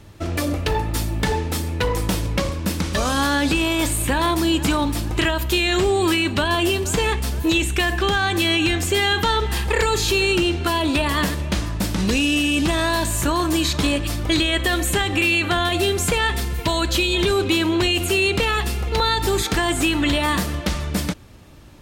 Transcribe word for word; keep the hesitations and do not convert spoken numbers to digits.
По лесам идем, травке улыбаемся, низко кланяемся вам, рощи и поля. Мы на солнышке летом согреваемся, очень любим мы тебя, матушка земля.